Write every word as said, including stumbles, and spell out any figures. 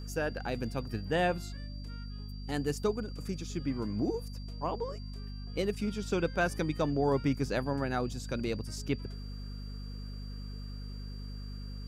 said, I've been talking to the devs, and this token feature should be removed, probably, in the future, so the pass can become more O P, because everyone right now is just going to be able to skip the